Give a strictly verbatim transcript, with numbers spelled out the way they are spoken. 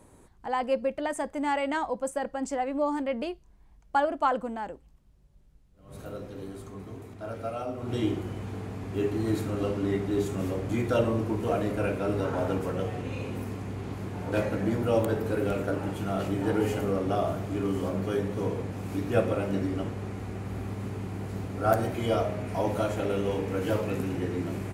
అలాగే పిట్టల సత్యనారాయణ, ఉప సర్పంచ్ రవిమోహన్ రెడ్డి పలువురు పాల్గొన్నారు. నమస్కారం తెలియజేసుకుంటూ తరతరాల నుండి ఎట్టి చేసిన వాళ్ళం లేట్ చేసిన వాళ్ళం జీతాలు అనుకుంటూ అనేక రకాలుగా బాధలు పడ్డాం. డాక్టర్ భీమ్రావ్ అంబేద్కర్ గారు కల్పించిన రిజర్వేషన్ల వల్ల ఈరోజు అంతో ఎంతో విద్యాపరంగా ఎదిగినాం, రాజకీయ అవకాశాలలో ప్రజాప్రతినిధి ఎదిగినాం.